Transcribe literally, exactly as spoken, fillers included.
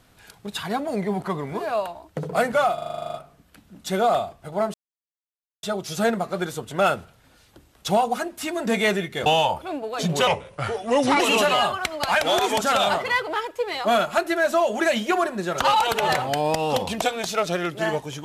우리 자리 한번 옮겨볼까 그러면? 그래요. 아니 그러니까 제가 백보람 씨하고 주사위는 바꿔드릴 수 없지만 저하고 한 팀은 되게 해드릴게요. 어. 그럼 뭐가 진짜? 왜 우리가 좋잖아. 아니 우리 좋잖아. 아, 그래 그럼 한 팀이에요. 네, 한 팀에서 우리가 이겨버리면 되잖아. 아, 아, 그럼 김창근 씨랑 자리를 둘이 바꾸시고.